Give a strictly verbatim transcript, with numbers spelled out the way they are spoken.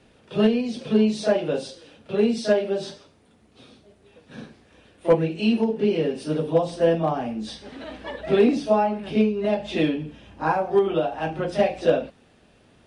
Please, please save us. Please save us from the evil beards that have lost their minds. Please find King Neptune, our ruler and protector.